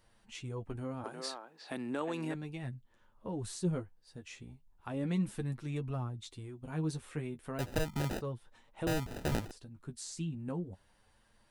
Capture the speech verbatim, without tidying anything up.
She opened her eyes, and knowing him again, "Oh, sir," said she, "I am infinitely obliged to you, but I was afraid, for I felt myself held fast and could see no one."